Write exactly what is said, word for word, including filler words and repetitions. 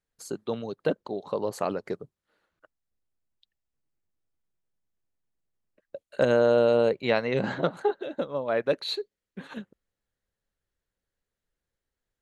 بس الدوم والتك وخلاص على كده. آه يعني ما وعدكش.